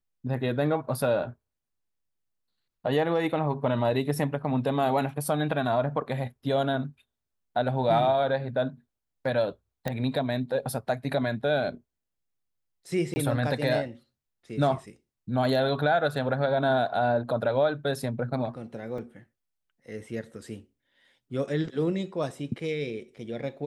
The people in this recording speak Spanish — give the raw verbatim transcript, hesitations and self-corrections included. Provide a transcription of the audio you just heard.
Desde que yo tengo, o sea, hay algo ahí con, los, con el Madrid que siempre es como un tema de, bueno, es que son entrenadores porque gestionan a los Mm. jugadores y tal, pero técnicamente, o sea, tácticamente, Sí, sí, nunca usualmente queda, tienen. Sí, sí, no, sí. no hay algo claro, siempre juegan a- al contragolpe, siempre es Al como, contragolpe. Es cierto, sí. Yo, el único así que, que yo recuerdo.